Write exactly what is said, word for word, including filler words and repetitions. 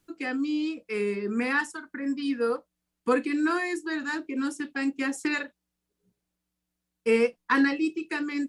que a mí eh, me ha sorprendido, porque no es verdad que no sepan qué hacer. Eh, analíticamente